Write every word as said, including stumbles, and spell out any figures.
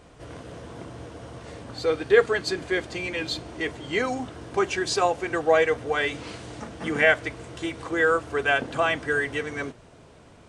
So the difference in fifteen is if you put yourself into right-of-way, you have to keep clear for that time period, giving them